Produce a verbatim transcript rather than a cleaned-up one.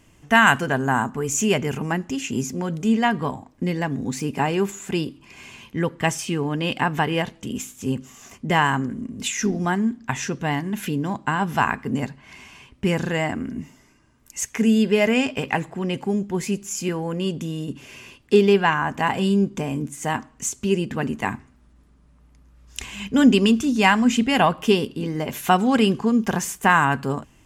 Trattato dalla poesia del romanticismo, dilagò nella musica e offrì l'occasione a vari artisti, da Schumann a Chopin fino a Wagner, per eh, scrivere eh, alcune composizioni di elevata e intensa spiritualità. Non dimentichiamoci però che il favore incontrastato